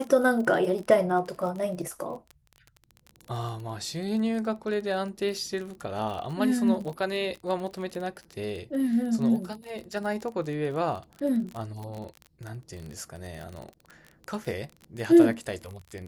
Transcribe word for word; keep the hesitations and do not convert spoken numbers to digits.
となんかやりたいなとかないんですか？ああ、まあ収入がこれで安定してるから、あんうまりそのん。お金は求めてなくて、うんうそのおんうん。金じゃないとこで言えば、うん。あの、なんていうんですかね、あの、カフェでうん。働きたいと思ってる